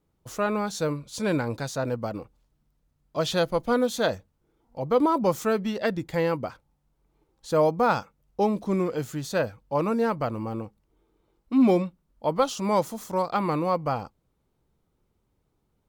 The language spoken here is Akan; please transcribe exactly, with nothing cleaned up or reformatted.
Ɔfra no asɛm sene nankasa ne ba no. Ɔhyɛ papa no sɛ ɔbɛma abɔfra bi adi kan aba. Sɛ ɔba a ɔnku no ɛfiri sɛ ɔno ne abanoma no. Mmom, ɔbɛsoma ɔfoforɔ ama no aba a